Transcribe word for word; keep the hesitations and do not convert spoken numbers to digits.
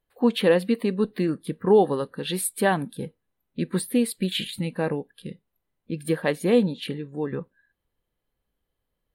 В куче разбитые бутылки, проволока, жестянки и пустые спичечные коробки. И где хозяйничали в волю